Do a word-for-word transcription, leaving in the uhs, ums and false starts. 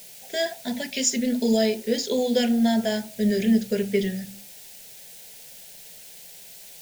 ата кесибин улай өз уулдарына да өнөрүн өткөрүп берүү.